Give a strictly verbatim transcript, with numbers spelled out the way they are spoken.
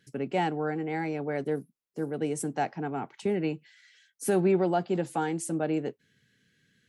But again, we're in an area where there, there really isn't that kind of an opportunity. So we were lucky to find somebody that